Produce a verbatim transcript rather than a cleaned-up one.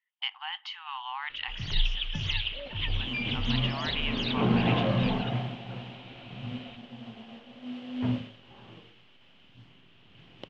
It led to a large exodus in the city, with a majority of the population.